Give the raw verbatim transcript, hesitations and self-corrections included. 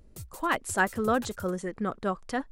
Quite psychological, is it not, Doctor?